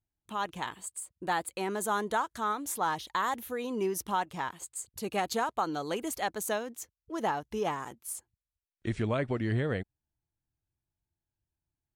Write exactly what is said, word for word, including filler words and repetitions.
podcasts. That's amazon.com slash ad-free news podcasts to catch up on the latest episodes without the ads. If you like what you're hearing,